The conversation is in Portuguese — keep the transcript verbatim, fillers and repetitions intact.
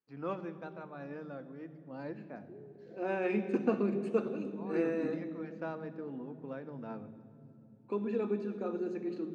De novo tem que ficar trabalhando, não aguento mais, cara. É, então, então, Pô, eu queria é, começar a meter o louco lá e não dava. como geralmente eu ficava fazendo essa questão